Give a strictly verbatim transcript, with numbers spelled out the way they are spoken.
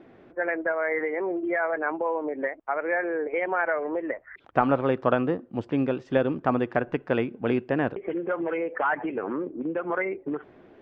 எந்த வகையிலையும் இந்தியாவை நம்பவும் இல்லை, அவர்கள் ஏமாறவும் இல்லை. தமிழர்களை தொடர்ந்து முஸ்லிம்கள் சிலரும் தமது கருத்துக்களை வெளியிட்டனர். சென்ற முறையை காட்டிலும் இந்த முறை